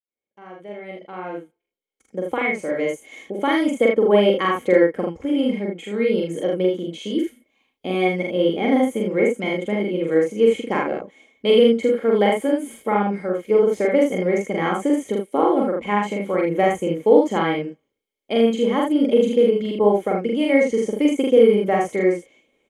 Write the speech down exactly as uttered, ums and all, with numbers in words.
uh, veteran of the fire service, who finally stepped away after completing her dreams of making chief and a M S in risk management at the University of Chicago. Megan took her lessons from her field of service and risk analysis to follow her passion for investing full-time, and she has been educating people from beginners to sophisticated investors